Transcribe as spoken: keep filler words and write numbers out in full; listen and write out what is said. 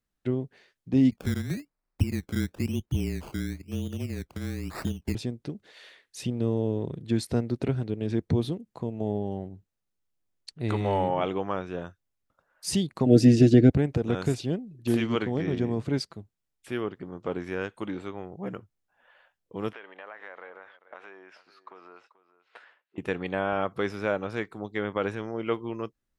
Pero dedico que lo puedo hacer de una manera como de cien por ciento, sino yo estando trabajando en ese pozo, como, eh, Como algo más ya. sí, como si se llega a presentar la Ah, s- ocasión, yo sí, digo como, bueno, yo me porque, ofrezco. sí, porque me parecía curioso como, bueno, uno termina la carrera, hace sus cosas y termina, pues, o sea, no sé, como que me parece muy loco uno